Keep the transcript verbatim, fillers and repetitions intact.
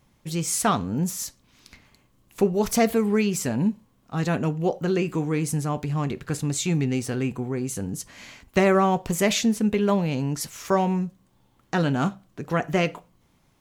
his sons, for whatever reason, I don't know what the legal reasons are behind it, because I'm assuming these are legal reasons, there are possessions and belongings from Eleanor, the, their